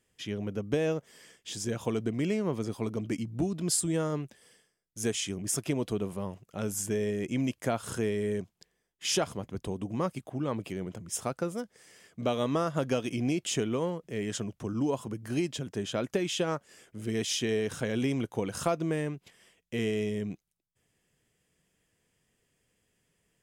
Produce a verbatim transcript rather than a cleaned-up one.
שיר מדבר, שזה יכול להיות במילים, אבל זה יכול להיות גם בעיבוד מסוים. זה שיר, משחקים אותו דבר. אז uh, אם ניקח uh, שחמט בתור דוגמה, כי כולם מכירים את המשחק הזה, ברמה הגרעינית שלו, uh, יש לנו פה לוח בגריד של תשע על תשע, ויש uh, חיילים לכל אחד מהם. Uh,